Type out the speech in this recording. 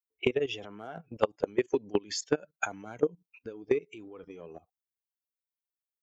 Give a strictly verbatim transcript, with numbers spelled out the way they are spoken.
Era germà del també futbolista Amaro Dauder i Guardiola.